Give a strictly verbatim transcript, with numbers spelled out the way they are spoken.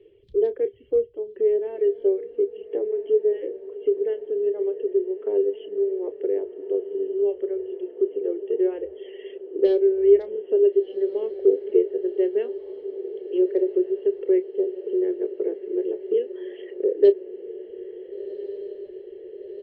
Dacă ar fi fost o încăierare sau ar fi existat motive, cu siguranță nu eram atât de vocală și nu apărea tot, nu apărăm nici discuțiile ulterioare. Dar eram în sala de cinema cu o prietenă de-a mea, eu care văzuse proiecția, spuneam neapărat să merg la film, dar